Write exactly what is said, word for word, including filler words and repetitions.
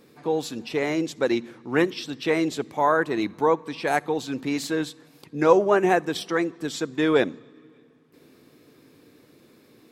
shackles and chains, but he wrenched the chains apart and he broke the shackles in pieces. No one had the strength to subdue him.